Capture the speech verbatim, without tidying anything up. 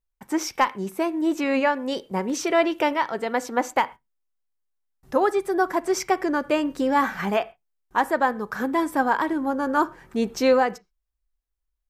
葛飾にせんにじゅうよんに波代理香がお邪魔しました。当日の葛飾区の天気は晴れ。朝晩の寒暖差はあるものの、日中は